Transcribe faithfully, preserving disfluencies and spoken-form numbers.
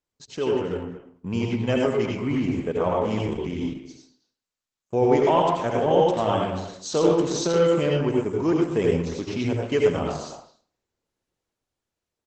Children, need never be grieved at our evil deeds. For we ought at all times so to serve him with the good things which he hath given us,